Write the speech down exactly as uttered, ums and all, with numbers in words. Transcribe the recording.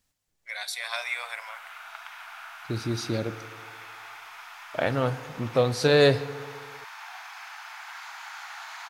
Gracias a Dios, hermano. Sí, sí, es cierto. Bueno, entonces